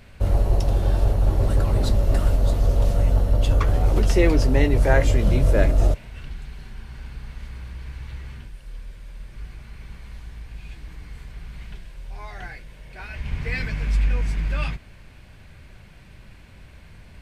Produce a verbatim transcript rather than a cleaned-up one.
I would say it was a manufacturing defect.